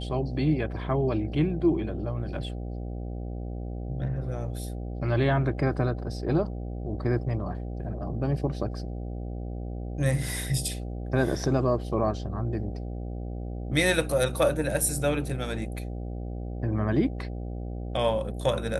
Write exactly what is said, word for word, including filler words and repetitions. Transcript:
يصاب به يتحول جلده إلى اللون الأسود. ماذا بس؟ أنا ليه عندك كده تلات أسئلة وكده اتنين واحد، يعني أنا قدامي فرصة أكسب. ماشي. تلات أسئلة بقى بسرعة عشان عندي ميتنج. مين اللي القائد اللي أسس دولة المماليك؟ المماليك؟ اه القائد اللي